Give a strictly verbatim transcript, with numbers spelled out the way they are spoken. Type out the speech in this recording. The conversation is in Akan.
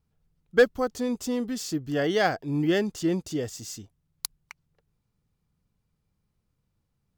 Bepɔ tenten bi si beaeɛ a nnua ntiantia sisi.